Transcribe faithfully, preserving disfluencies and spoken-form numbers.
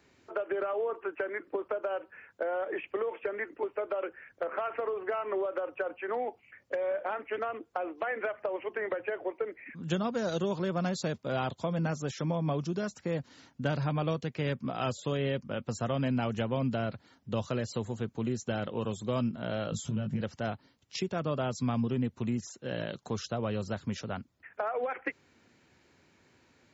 در دیراوت چندین پوسته در اشپلوغ چندین پوسته در خاص روزگان و در چرچنو همچنان از بین رفت توسط این بچه خودتون. جناب روغ لیوانی صاحب، ارقام نزد شما موجود است که در حملاتی که از سوی پسران نوجوان در داخل صفوف پلیس در اروزگان صورت گرفته، چی تعداد از مامورین پلیس کشته و یا زخمی شدند؟ وقتی